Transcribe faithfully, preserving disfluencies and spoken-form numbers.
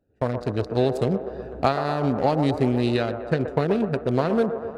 Phonics are just awesome. Um, I'm using the uh, ten twenty at the moment.